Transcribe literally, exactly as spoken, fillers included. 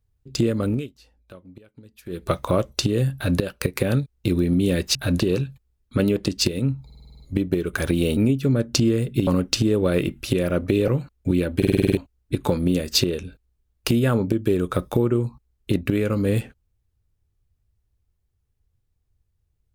tye mangic dok byek me cwer pa kot tye adek keken i wi mia acel ma nyuti ceng bibedo ka ryeny. Ngico ma tye i kono tye wa i pyera abiro wi abiro i kom mia acel. Ki yamo bibedo ka kodo i dwiro me